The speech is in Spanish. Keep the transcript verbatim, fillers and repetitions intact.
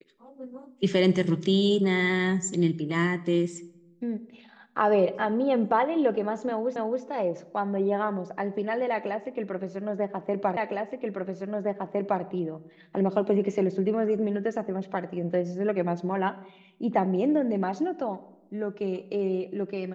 diferentes rutinas en el Pilates. Mm. A ver, a mí en pádel lo que más me gusta, me gusta es cuando llegamos al final de la clase que el profesor nos deja hacer par- la clase que el profesor nos deja hacer partido. A lo mejor pues sí que sé, los últimos diez minutos hacemos partido, entonces eso es lo que más mola. Y también donde más noto lo que, eh, lo que